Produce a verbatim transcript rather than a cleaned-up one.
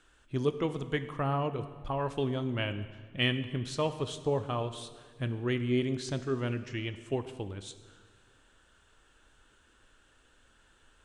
He looked over the big crowd of powerful young men, and, himself a storehouse and radiating center of energy and forcefulness,